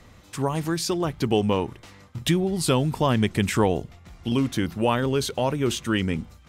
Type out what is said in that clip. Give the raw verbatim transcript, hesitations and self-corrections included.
driver selectable mode, dual zone climate control, Bluetooth wireless audio streaming,